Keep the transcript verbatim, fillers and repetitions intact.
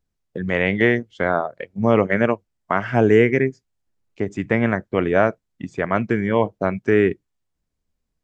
El merengue, o sea, es uno de los géneros más alegres que existen en la actualidad y se ha mantenido bastante